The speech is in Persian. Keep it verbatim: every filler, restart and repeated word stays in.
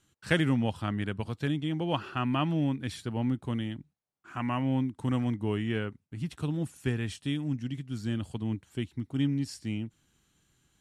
خیلی رو مخم میره، به خاطر اینکه این بابا هممون اشتباه میکنیم، هممون کونمون گوییه، هیچ کدومون فرشته اونجوری که تو ذهن خودمون فکر میکنیم نیستیم